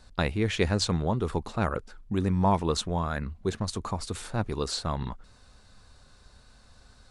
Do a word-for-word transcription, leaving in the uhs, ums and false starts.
I hear she has some wonderful claret, really marvellous wine, which must have cost a fabulous sum.